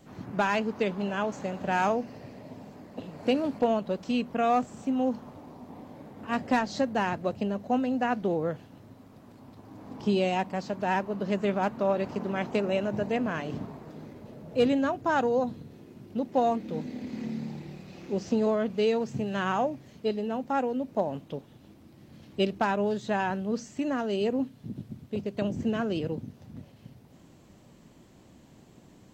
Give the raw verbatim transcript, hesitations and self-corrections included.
bairro Terminal Central. Tem um ponto aqui próximo à caixa d'água, aqui no Comendador, que é a caixa d'água do reservatório aqui do Martelena da DEMAI. Ele não parou no ponto. O senhor deu o sinal, ele não parou no ponto. Ele parou já no sinaleiro, porque tem um sinaleiro.